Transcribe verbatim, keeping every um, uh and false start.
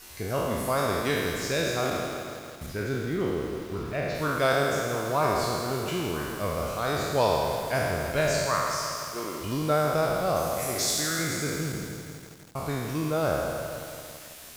can help you find the gift that says how you says it beautifully, with expert guidance and a wide assortment of jewelry of the highest quality at the best price. Go to Blue Nile dot com and experience the beauty. Shop in Blue Nile.